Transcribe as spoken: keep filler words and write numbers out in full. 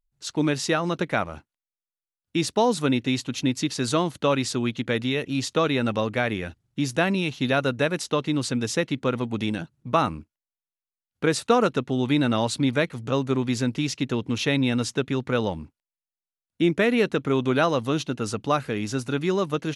с комерциална такава. Използваните източници в сезон втори са Уикипедия и История на България, издание хиляда деветстотин осемдесет и първа година, БАН. През втората половина на осми век в българо-византийските отношения настъпил прелом. Империята преодоляла външната заплаха и заздравила вътрешната